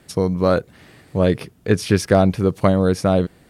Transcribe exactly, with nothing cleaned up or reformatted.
But like, it's just gotten to the point where it's not even